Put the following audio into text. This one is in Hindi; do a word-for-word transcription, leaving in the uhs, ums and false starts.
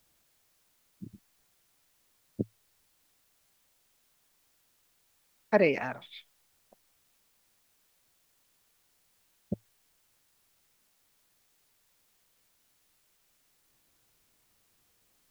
अरे यार।